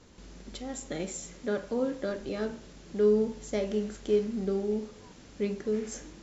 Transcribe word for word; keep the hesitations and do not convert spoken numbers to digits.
just nice not old not young no sagging skin no wrinkles